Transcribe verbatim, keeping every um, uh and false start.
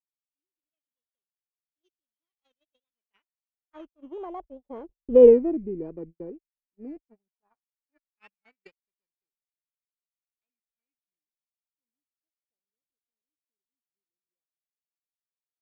आई, तुम्ही मला पैसा वेळेवर दिल्याबद्दल मी तुमचा खूप आभार व्यक्त करतो.